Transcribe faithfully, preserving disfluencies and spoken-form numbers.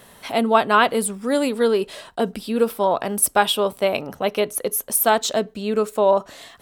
and whatnot is really, really a beautiful and special thing. Like it's it's such a beautiful